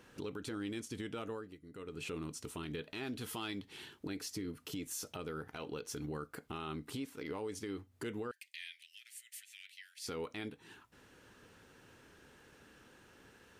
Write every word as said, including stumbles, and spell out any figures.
libertarian institute dot org. You can go to the show notes to find it and to find links to Keith's other outlets and work. Um, Keith, you always do good work and a lot of food for thought here. So, and